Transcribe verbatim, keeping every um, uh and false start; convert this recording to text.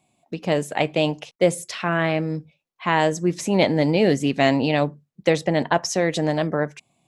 because I think this time has, we've seen it in the news even, you know, there's been an upsurge in the number of